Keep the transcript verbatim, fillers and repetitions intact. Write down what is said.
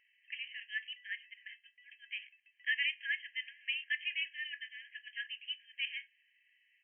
मेरी शुरुआती पाँच दिन महत्वपूर्ण होते हैं। अगर इन पाँच दिनों में अच्छे देखभाल और दवाओं से वो जल्दी ठीक होते हैं